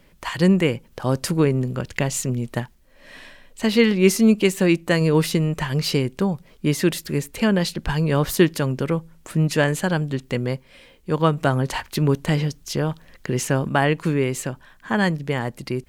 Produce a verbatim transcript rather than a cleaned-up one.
다른 데 더 두고 있는 것 같습니다. 사실 예수님께서 이 땅에 오신 당시에도 예수 그리스도께서 태어나실 방이 없을 정도로 분주한 사람들 때문에 여관방을 잡지 못하셨죠. 그래서 말구유에서 하나님의 아들이